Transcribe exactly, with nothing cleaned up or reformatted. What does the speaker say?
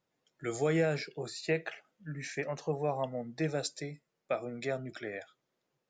Le voyage au siècle lui fait entrevoir un monde dévasté par une guerre nucléaire.